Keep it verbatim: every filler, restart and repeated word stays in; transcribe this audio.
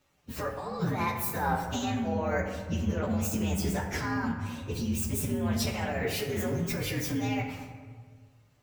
For all of that stuff and more, you can go to only stupid answers dot com. If you specifically want to check out our shirt, there's a link to our shirts from there.